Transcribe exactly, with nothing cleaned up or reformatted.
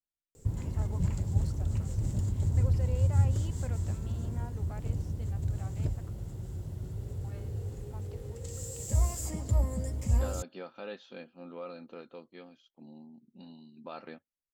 Es algo que me gusta, ¿no? Me gustaría ir ahí, pero también a lugares de naturaleza como el Monte Fuji, que es muy famoso. Claro, Akihabara eso es un lugar dentro de Tokio, es como un, un barrio.